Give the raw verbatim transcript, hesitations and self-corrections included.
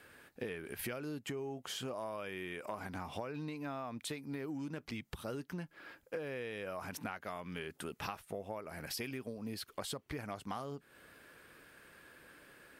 øh, fjollede jokes, og, øh, og han har holdninger om tingene, uden at blive prædikende, øh, og han snakker om øh, du ved, parforhold, og han er selvironisk, og så bliver han også meget